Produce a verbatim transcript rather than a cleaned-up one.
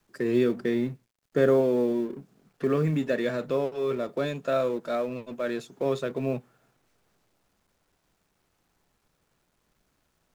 Ok, ok. Pero tú los invitarías a todos, la cuenta, o cada uno haría su cosa, como,